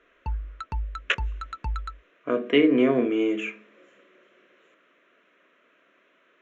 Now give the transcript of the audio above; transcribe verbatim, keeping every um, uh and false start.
А ты не умеешь.